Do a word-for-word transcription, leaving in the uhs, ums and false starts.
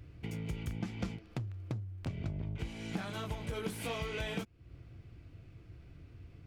Bien avant que le soleil